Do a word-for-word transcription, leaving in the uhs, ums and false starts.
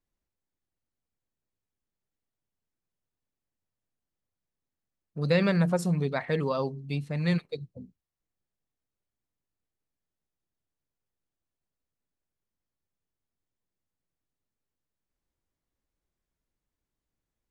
ودايما نفسهم بيبقى حلو او بيفننوا كده.